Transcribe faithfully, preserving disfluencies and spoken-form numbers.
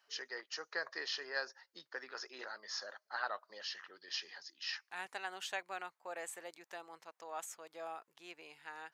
költségeik csökkentéséhez, így pedig az élelmiszer árak mérséklődéséhez is. Általánosságban akkor ezzel együtt elmondható az, hogy a gé vé há